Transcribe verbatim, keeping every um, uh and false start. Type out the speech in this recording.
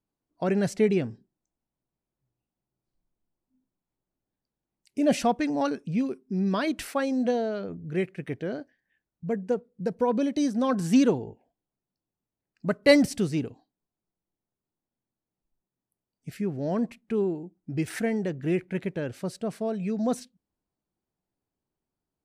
or in a stadium. In a shopping mall, you might find a great cricketer, but the, the probability is not zero, but tends to zero. If you want to befriend a great cricketer, first of all, you must